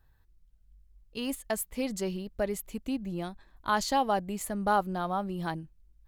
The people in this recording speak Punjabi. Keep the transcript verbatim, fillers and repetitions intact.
ਇਸ ਅਸਥਿਰ ਜਿਹੀ ਪਰਿਸਥਿਤੀ ਦੀਆਂ ਆਸ਼ਾਵਾਦੀ ਸੰਭਾਵਨਾਵਾਂ ਵੀ ਹਨ.